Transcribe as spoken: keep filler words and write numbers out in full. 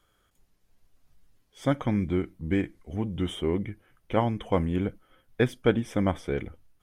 cinquante-deux B route de Saugues, quarante-trois mille Espally-Saint-Marcel